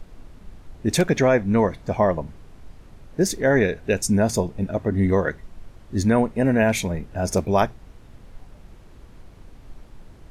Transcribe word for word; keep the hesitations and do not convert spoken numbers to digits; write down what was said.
They took a drive north to Harlem. This area that's nestled in Upper New York is known internationally as the Black